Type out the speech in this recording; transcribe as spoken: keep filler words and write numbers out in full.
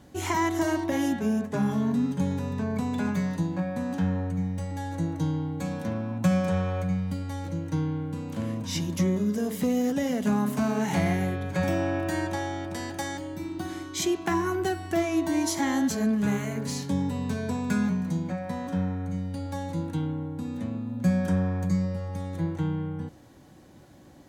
Had her baby born. She drew the fillet off her head. She bound the baby's hands and legs.